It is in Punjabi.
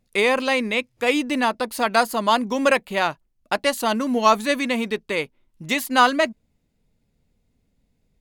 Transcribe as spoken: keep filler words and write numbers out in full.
ਏਅਰਲਾਈਨ ਨੇ ਕਈ ਦਿਨਾਂ ਤੱਕ ਸਾਡਾ ਸਾਮਾਨ ਗੁੰਮ ਰੱਖਿਆ ਅਤੇ ਸਾਨੂੰ ਮੁਆਵਜ਼ੇ ਵੀ ਨਹੀਂ ਦਿੱਤੇ ਜਿਸ ਨਾਲ ਮੈਂ